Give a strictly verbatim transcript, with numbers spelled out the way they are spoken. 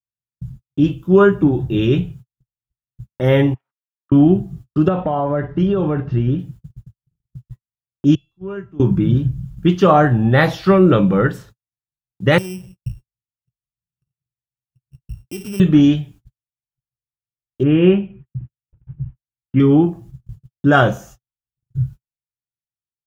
equal to a, and two to the power t over three equal to b, which are natural numbers, then it will be a cube plus